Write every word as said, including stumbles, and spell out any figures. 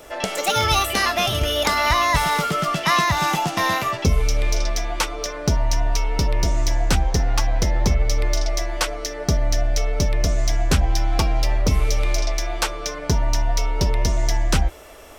So take a risk now, baby. Ah, ah, ah.